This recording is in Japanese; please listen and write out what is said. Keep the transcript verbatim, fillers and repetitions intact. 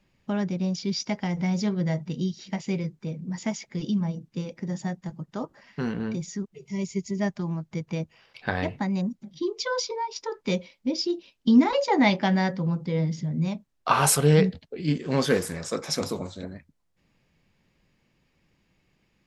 心で練習したから大丈夫だって言い聞かせるって、まさしく今言ってくださったことうんうってん。すごい大切だと思ってて、はい。やっぱね、緊張しない人って私いないんじゃないかなと思ってるんですよね。ああ、そうん、れ、いい、面白いですね。それ確かにそうかもしれない。